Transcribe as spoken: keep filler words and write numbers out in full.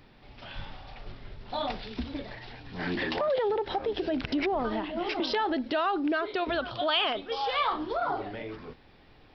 Oh, oh, your little puppy can like do all that. Michelle, the dog knocked over the plant. Michelle, look.